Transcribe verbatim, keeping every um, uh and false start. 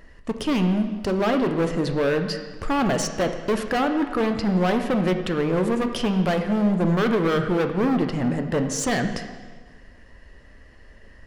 The king, delighted with his words, promised that if God would grant him life and victory over the king by whom the murderer who had wounded him had been sent,